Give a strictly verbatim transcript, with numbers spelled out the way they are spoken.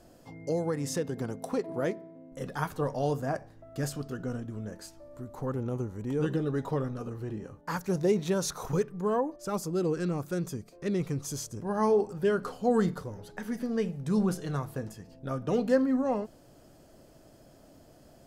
already said they're gonna quit, right? And after all that, guess what they're gonna do next? Record another video? They're gonna record another video. After they just quit, bro? Sounds a little inauthentic and inconsistent. Bro, they're Corey clones. Everything they do is inauthentic. Now, don't get me wrong.